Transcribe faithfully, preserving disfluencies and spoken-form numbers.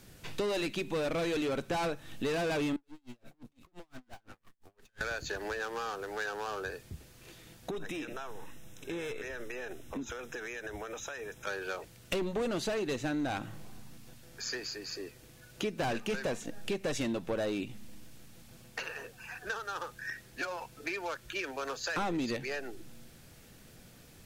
Todo el equipo de Radio Libertad le da la bienvenida. Cuti, ¿cómo andan? Muchas gracias, muy amable, muy amable. Cuti, eh, bien, bien, por suerte bien, en Buenos Aires está yo. ¿En Buenos Aires anda? Sí, sí, sí. ¿Qué tal? ¿Qué estás, qué está haciendo por ahí? No, no, yo vivo aquí en Buenos Aires. Ah, mire. Si bien